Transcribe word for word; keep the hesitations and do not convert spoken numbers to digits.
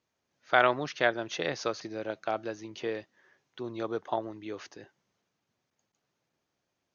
فراموش کردم چه احساسی داره قبل از اینکه دنیا به پامون بیفته.